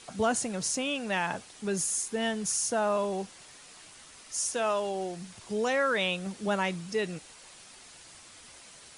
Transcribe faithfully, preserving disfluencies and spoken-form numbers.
blessing of seeing that was then so, so glaring when I didn't.